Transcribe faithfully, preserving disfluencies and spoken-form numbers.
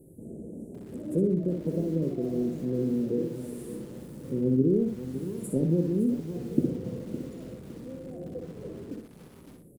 Целый как показатель Андрей, свободный.